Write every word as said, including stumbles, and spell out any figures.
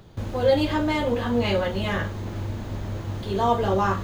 โอ้แล้วนี่ถ้าแม่รู้ทำไงวะเนี่ยกี่รอบแล้ววะ